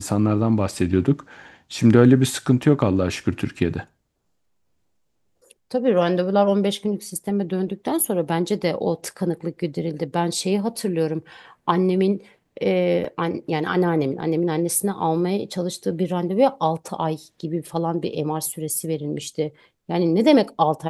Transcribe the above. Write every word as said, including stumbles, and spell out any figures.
insanlardan bahsediyorduk. Şimdi öyle bir sıkıntı yok Allah'a şükür Türkiye'de. Tabii randevular on beş günlük sisteme döndükten sonra bence de o tıkanıklık giderildi. Ben şeyi hatırlıyorum. Annemin e, an- yani anneannemin, annemin annesine almaya çalıştığı bir randevuya altı ay gibi falan bir M R süresi verilmişti. Yani ne demek altı ay?